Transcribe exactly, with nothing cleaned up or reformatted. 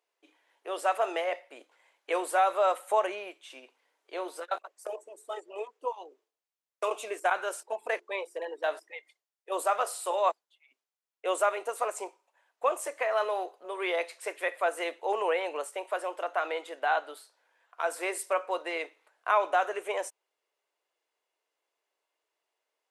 eu usava map, eu usava for each, eu usava, são funções muito, são utilizadas com frequência, né, no JavaScript. Eu usava sort, eu usava, então você fala assim, quando você cai lá no, no React, que você tiver que fazer, ou no Angular, você tem que fazer um tratamento de dados, às vezes para poder, ah, o dado ele vem assim,